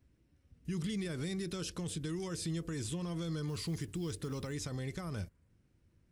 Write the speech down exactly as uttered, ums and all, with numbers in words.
Juglindja e vendit është konsideruar si një prej zonave me më shumë fitues të lotarisë amerikane.